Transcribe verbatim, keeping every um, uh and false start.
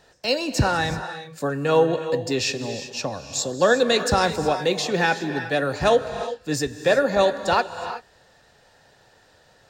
Anytime for no additional charge. So learn to make time for what makes you happy with BetterHelp. Visit BetterHelp dot com.